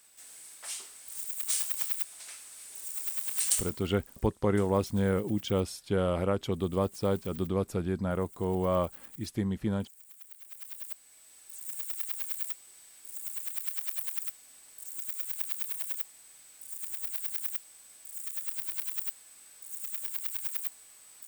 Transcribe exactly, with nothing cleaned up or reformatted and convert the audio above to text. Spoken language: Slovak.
pretože podporil vlastne účasť hráčov do dvadsať a do dvadsaťjeden rokov a istými finančnými.